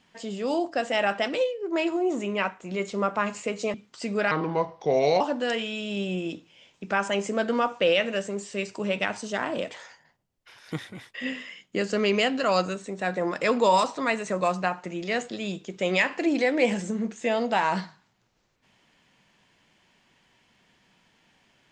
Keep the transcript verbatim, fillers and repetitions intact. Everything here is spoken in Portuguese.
Tijuca, assim, era até meio, meio ruinzinha a trilha. Tinha uma parte que você tinha que segurar numa corda e, e passar em cima de uma pedra, assim, se você escorregasse já era. E eu sou meio medrosa, assim, sabe? Tem uma... Eu gosto, mas assim, eu gosto da trilha ali, que tem a trilha mesmo pra você andar.